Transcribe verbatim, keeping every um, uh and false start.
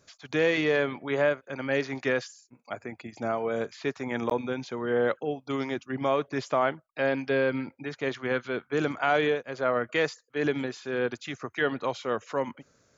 Today um, we have an amazing guest. I think he's now uh, sitting in London, so we're all doing it remote this time. And um, in this case, we have uh, Willem Uijen as our guest. Willem is uh, the Chief Procurement Officer from